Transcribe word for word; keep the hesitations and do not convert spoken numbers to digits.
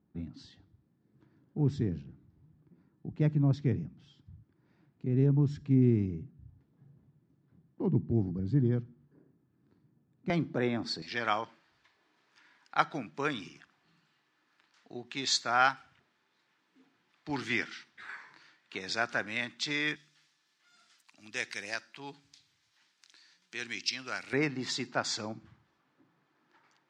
Ou seja, o que é que nós queremos? Queremos que todo o povo brasileiro, que a imprensa em geral, acompanhe o que está por vir, que é exatamente um decreto permitindo a relicitação